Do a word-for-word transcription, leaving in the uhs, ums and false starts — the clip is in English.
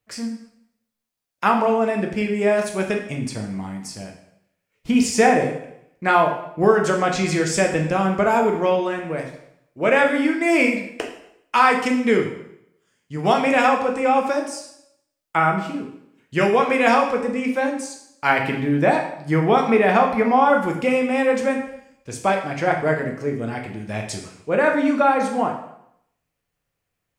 I'm rolling into P B S with an intern mindset. He said it. Now, words are much easier said than done, but I would roll in with, whatever you need, I can do. You want me to help with the offense? I'm Hugh. You want me to help with the defense? I can do that. You want me to help you, Marv, with game management? Despite my track record in Cleveland, I can do that too. Whatever you guys want.